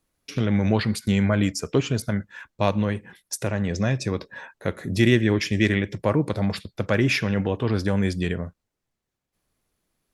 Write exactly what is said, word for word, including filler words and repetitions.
ли мы можем с ней молиться, точно ли с нами по одной стороне. Знаете, вот как деревья очень верили топору, потому что топорище у него было тоже сделано из дерева.